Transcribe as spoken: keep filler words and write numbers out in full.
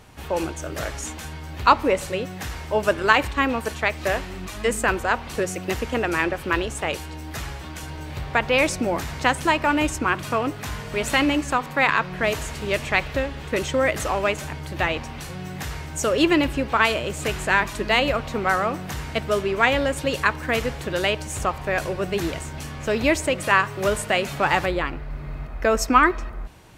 performance alerts. Obviously, over the lifetime of a tractor, this sums up to a significant amount of money saved. But there's more. Just like on a smartphone, we're sending software upgrades to your tractor to ensure it's always up to date. So even if you buy a six R today or tomorrow, it will be wirelessly upgraded to the latest software over the years. So your six R will stay forever young. Go smart,